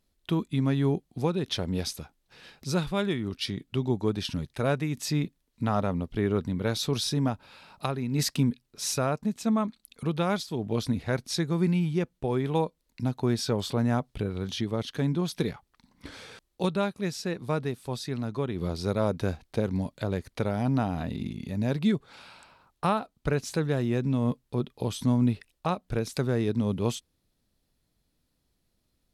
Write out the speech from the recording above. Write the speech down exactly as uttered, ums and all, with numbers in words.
Tu imaju vodeća mjesta. Zahvaljujući dugogodišnjoj tradiciji, naravno prirodnim resursima, ali i niskim satnicama, rudarstvo u Bosni i Hercegovini je pojilo na koje se oslanja prerađivačka industrija. Odakle se vade fosilna goriva za rad termoelektrana i energiju, a predstavlja jedno od osnovnih, a predstavlja jedno od osnovnih